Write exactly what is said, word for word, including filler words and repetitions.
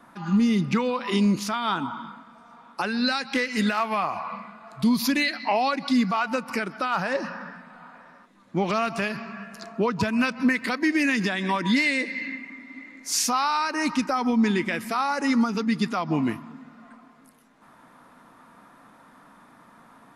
आदमी जो इंसान अल्लाह के अलावा दूसरे और की इबादत करता है वो गलत है, वो जन्नत में कभी भी नहीं जाएंगे। और ये सारे किताबों में लिखा है, सारी मजहबी किताबों में।